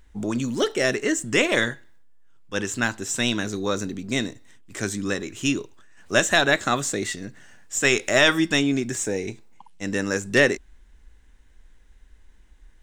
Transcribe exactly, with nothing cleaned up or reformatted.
But when you look at it, it's there, but it's not the same as it was in the beginning because you let it heal. Let's have that conversation. Say everything you need to say, and then let's dead it.